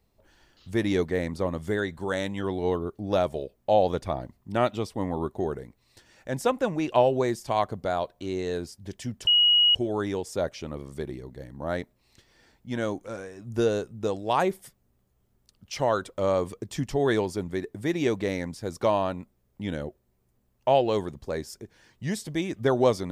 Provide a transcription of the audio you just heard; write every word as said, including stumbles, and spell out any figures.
video games on a very granular level all the time, not just when we're recording. And something we always talk about is the tutorial section of a video game, right? You know, uh, the the life chart of tutorials in vid video games has gone, you know, all over the place. It used to be there wasn't